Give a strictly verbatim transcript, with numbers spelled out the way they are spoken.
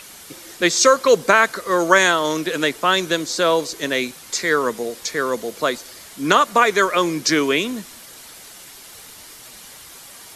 They circle back around and they find themselves in a terrible, terrible place. Not by their own doing,